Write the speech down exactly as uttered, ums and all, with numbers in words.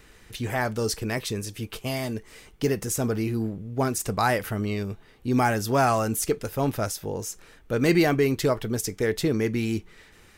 If you have those connections, if you can get it to somebody who wants to buy it from you, you might as well and skip the film festivals. But maybe I'm being too optimistic there too. Maybe